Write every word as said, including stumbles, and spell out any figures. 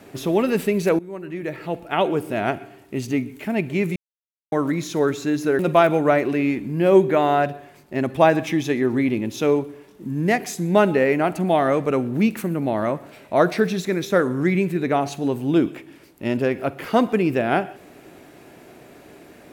And so one of the things that we want to do to help out with that is to kind of give you more resources that are in the Bible rightly, know God, and apply the truths that you're reading. And so next Monday, not tomorrow, but a week from tomorrow, our church is going to start reading through the Gospel of Luke. And to accompany that,